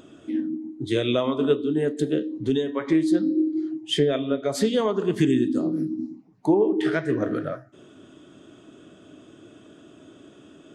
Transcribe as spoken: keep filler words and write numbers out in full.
যে আল্লাহ আমাদেরকে দুনিয়ার থেকে দুনিয়ায় পাঠিয়েছেন, সেই আল্লাহর কাছেই আমাদেরকে ফিরে যেতে হবে, কেউ ঠেকাতে পারবে না।